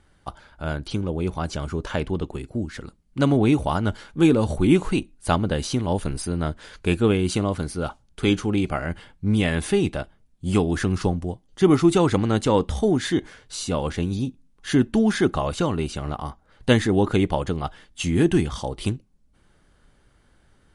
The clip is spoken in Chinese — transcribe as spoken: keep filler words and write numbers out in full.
啊，呃，听了维华讲述太多的鬼故事了。那么维华呢，为了回馈咱们的新老粉丝呢，给各位新老粉丝啊，推出了一本免费的有声双播。这本书叫什么呢？叫《透视小神医》，是都市搞笑类型的啊，但是我可以保证啊，绝对好听。